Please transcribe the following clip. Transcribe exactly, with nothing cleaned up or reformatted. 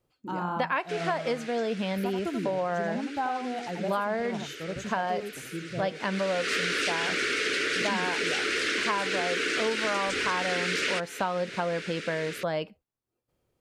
Yeah. The AccuCut is really handy for large cuts, like envelopes and stuff that have like overall patterns or solid color papers. Like